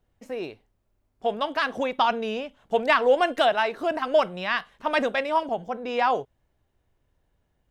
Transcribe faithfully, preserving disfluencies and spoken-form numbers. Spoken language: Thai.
สิผมต้องการคุยตอนนี้ผมอยากรู้ว่ามันเกิดอะไรขึ้นทั้งหมดเนี้ยทำไมถึงเป็นที่ห้องผมคนเดียว